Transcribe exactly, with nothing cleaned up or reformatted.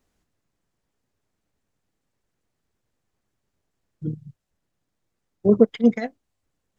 वो तो ठीक है।